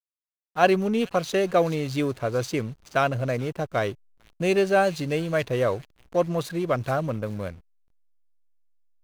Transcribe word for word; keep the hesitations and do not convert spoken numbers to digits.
आरिमुनि फारसे गावनि जिउ थाजासिम दान होनायनि थाखाय नैरोजा जिनै मायथाइयाव पद्मश्री बान्था मोनदोंमोन।